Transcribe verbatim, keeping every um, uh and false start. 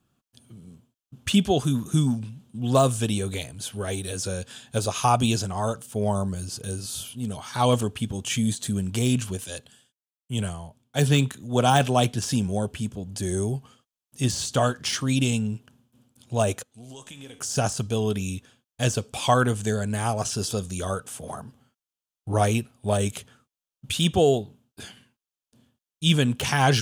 people who who love video games, right, as a as a hobby, as an art form, as as you know, however people choose to engage with it. You know, I think what I'd like to see more people do is start treating, like, looking at accessibility as a part of their analysis of the art form, right? Like, people, even casual